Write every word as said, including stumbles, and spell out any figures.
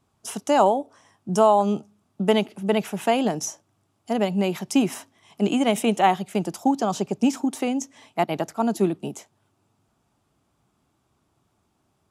vertel, dan ben ik, ben ik vervelend. En dan ben ik negatief. En iedereen vindt eigenlijk vindt het goed. En als ik het niet goed vind, ja, nee, dat kan natuurlijk niet.